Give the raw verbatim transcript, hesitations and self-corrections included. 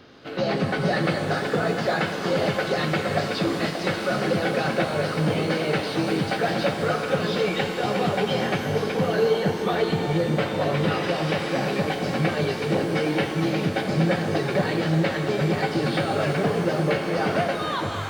Навсегда я на меня тяжело грузом взгляд.